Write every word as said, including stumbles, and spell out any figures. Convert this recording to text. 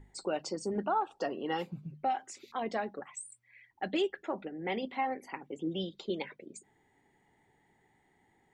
squirters in the bath, don't you know? But I digress. A big problem many parents have is leaky nappies.